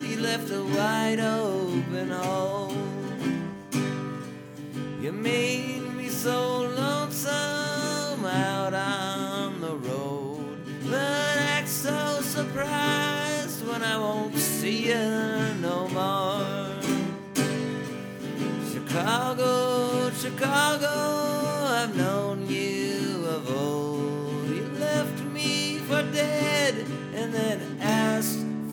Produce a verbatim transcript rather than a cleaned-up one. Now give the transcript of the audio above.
He left a wide open hole. You made me so lonesome out on the road, but act so surprised when I won't see you no more. Chicago, Chicago, I've known you of old. You left me for dead and then asked